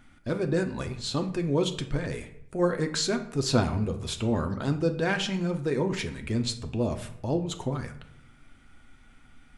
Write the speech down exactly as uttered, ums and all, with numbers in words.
Evidently something was to pay, for except the sound of the storm and the dashing of the ocean against the bluff, all was quiet.